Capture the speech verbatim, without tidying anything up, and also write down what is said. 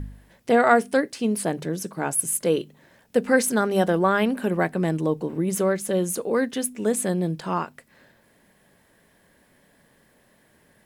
There are thirteen centers across the state. The person on the other line could recommend local resources or just listen and talk.